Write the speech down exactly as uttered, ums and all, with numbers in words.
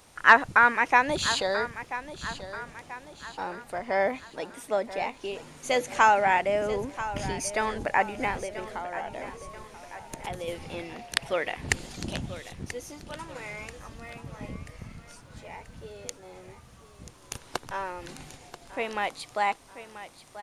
I um I found this shirt. Um, I found this shirt. Um, I found this shirt. Um, for her, like this little jacket. It says Colorado, it says Colorado Keystone, but I do not live in Colorado. I live in Florida. Okay, Florida. So this is what I'm wearing. I'm wearing like this jacket and then um pretty much black, pretty much black.